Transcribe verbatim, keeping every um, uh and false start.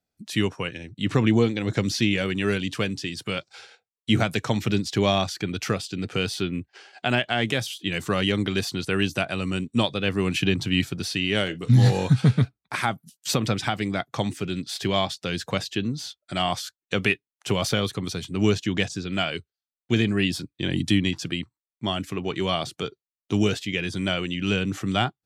to your point, you know, you probably weren't going to become C E O in your early twenties, but you had the confidence to ask and the trust in the person. And I, I guess, you know, for our younger listeners, there is that element, not that everyone should interview for the C E O, but more have sometimes having that confidence to ask those questions and ask a bit to our sales conversation. The worst you'll get is a no, within reason. You know, you do need to be mindful of what you ask, but the worst you get is a no, and you learn from that.